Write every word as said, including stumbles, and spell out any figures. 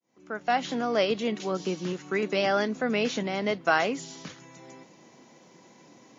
Professional agent will give you free bail information and advice.